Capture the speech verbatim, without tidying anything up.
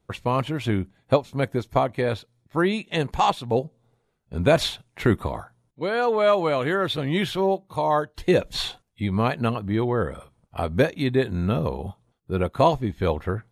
our sponsors who helps make this podcast free and possible, and that's TrueCar. Well, well, well, here are some useful car tips you might not be aware of. I bet you didn't know that a coffee filter